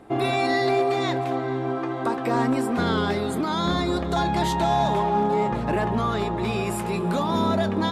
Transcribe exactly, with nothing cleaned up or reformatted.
или нет, пока не знаю, знаю только, что он мне родной и близкий город.